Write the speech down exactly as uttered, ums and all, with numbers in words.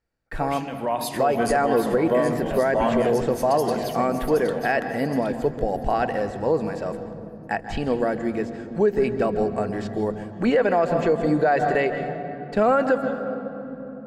Comment, like, download, rate, and subscribe. You should also follow us on Twitter at N Y Football Pod, as well as myself at Tino Rodriguez with a double underscore. We have an awesome show for you guys today. Tons of